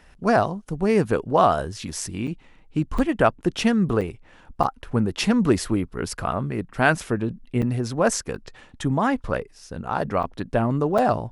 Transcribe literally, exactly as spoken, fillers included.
Well, the way of it was, you see, he put it up the chimbley, but when the chimbley sweepers come, it transferred it in his waistcoat to my place, and I dropped it down the well.